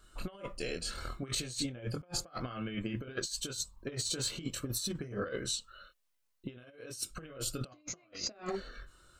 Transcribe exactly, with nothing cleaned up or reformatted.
Knight did, which is, you know, the best Batman movie, but it's just it's just Heat with superheroes. You know, it's pretty much the Dark Knight. So?